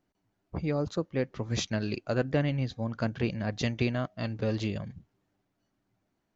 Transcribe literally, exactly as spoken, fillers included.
He also played professionally other than in his own country in Argentina and Belgium.